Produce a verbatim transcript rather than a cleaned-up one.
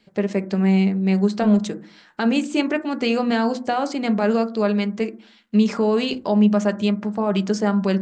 Perfecto, me, me gusta mucho. A mí siempre, como te digo, me ha gustado, sin embargo, actualmente mi hobby o mi pasatiempo favorito se han vuelto